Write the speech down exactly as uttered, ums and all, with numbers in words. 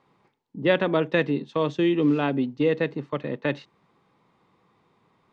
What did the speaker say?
jetaɓal tati so suyi ɗum laabi jeetati fota e tati.